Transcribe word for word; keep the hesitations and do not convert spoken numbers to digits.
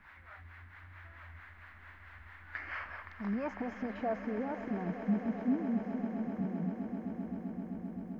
Если сейчас ясно, но почему не все?